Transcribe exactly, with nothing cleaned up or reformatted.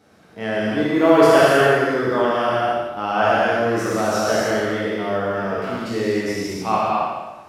And we'd always decorate when we were growing up. Uh, I had memories of us decorating our, our P Js, eating pop,